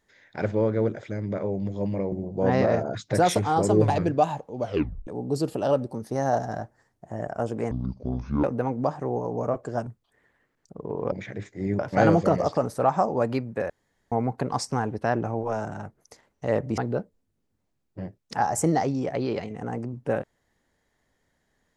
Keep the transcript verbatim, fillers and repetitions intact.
عارف هو جو الافلام بقى ومغامره، وبقعد ايوه بقى ايوه، بس انا اصلا استكشف انا اصلا بحب واروح. البحر وبحب والجزر في الاغلب بيكون فيها آه، اشجار قدامك بحر ووراك غابة و- ومش عارف ايه، فانا ايوه ممكن فاهم قصدي. اتاقلم الصراحه واجيب. هو ممكن اصنع البتاع اللي هو آه، بيسمك ده، مم. اسن اي اي يعني انا اجيب